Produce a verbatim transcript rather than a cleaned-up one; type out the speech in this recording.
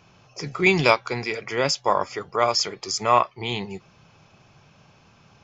The green lock in the address bar of your browser does not mean you